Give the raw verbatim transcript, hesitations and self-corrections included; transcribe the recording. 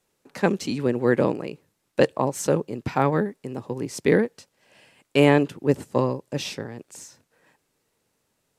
come to you in word only, but also in power in the Holy Spirit and with full assurance.